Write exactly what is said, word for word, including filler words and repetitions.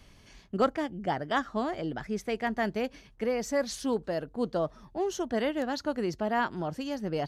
Gorka Gargajo, el bajista y cantante, cree ser Supercuto, un superhéroe vasco que dispara morcillas de B